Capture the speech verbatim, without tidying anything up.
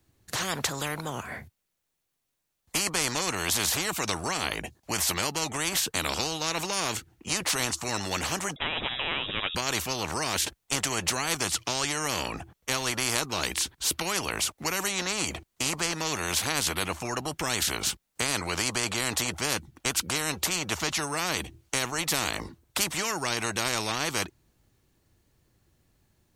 Time to learn more. eBay Motors is here for the ride. With some elbow grease and a whole lot of love, you transform one hundred body full of rust into a drive that's all your own. L E D headlights, spoilers, whatever you need. eBay Motors has it at affordable prices. And with eBay Guaranteed Fit, it's guaranteed to fit your ride every time. Keep your ride or die alive at